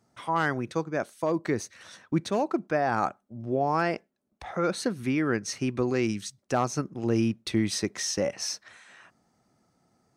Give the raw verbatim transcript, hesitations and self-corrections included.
time. We talk about focus. We talk about why perseverance, he believes, doesn't lead to success.